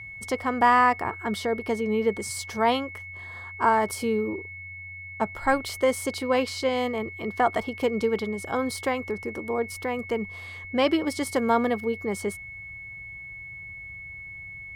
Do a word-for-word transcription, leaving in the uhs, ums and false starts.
to come back. I'm sure because he needed the strength uh, to approach this situation and, and felt that he couldn't do it in his own strength or through the Lord's strength. And maybe it was just a moment of weakness. His